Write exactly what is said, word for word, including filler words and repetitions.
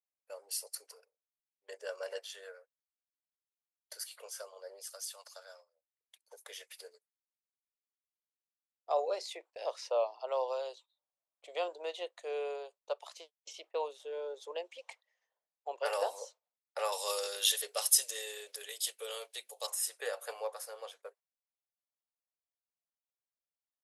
permis surtout de m'aider à manager euh, tout ce qui concerne mon administration à travers euh, les cours que j'ai pu donner. Ah ouais, super ça. Alors, euh, tu viens de me dire que tu as participé aux Jeux Olympiques en breakdance? Alors, alors euh, j'ai fait partie des, de l'équipe olympique pour participer. Après, moi, personnellement, j'ai pas